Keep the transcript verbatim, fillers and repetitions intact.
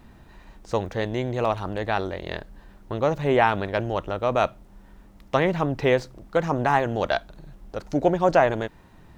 ส่งเทรนนิ่งที่เราทำด้วยกันอะไรเงี้ยมันก็พยายามเหมือนกันหมดแล้วก็แบบตอนที่ทำเทสก็ทำได้กันหมดอะแต่กูก็ไม่เข้าใจทำไม